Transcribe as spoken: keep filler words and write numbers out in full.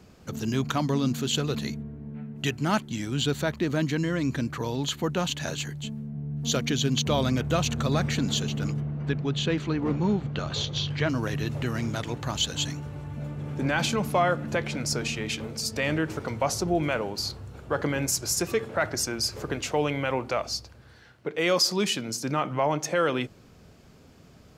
of the New Cumberland facility did not use effective engineering controls for dust hazards, such as installing a dust collection system that would safely remove dusts generated during metal processing. The National Fire Protection Association Standard for Combustible Metals recommends specific practices for controlling metal dust, but A L Solutions did not voluntarily